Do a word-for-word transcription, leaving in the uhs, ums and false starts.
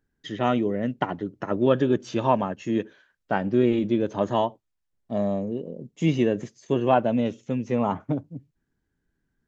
史上有人打这打过这个旗号嘛，去反对这个曹操。嗯、具体的说实话咱们也分不清了。